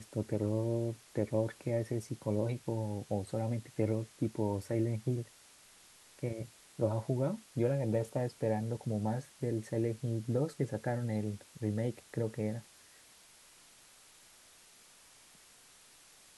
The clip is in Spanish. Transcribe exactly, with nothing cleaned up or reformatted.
¿Esto terror, terror que a veces psicológico o, o solamente terror tipo Silent Hill que los has jugado? Yo la verdad estaba esperando como más del Silent Hill dos que sacaron el remake, creo que era.